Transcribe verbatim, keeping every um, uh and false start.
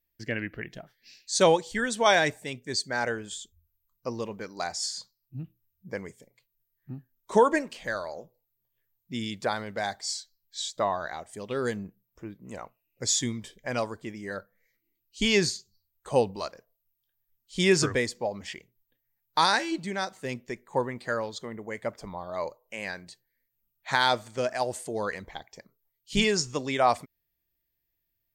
is going to be pretty tough. So here's why I think this matters a little bit less mm-hmm. than we think. Mm-hmm. Corbin Carroll, the Diamondbacks star outfielder and, you know, assumed N L Rookie of the Year, he is cold-blooded. He is True. a baseball machine. I do not think that Corbin Carroll is going to wake up tomorrow and have the L four impact him. He is the leadoff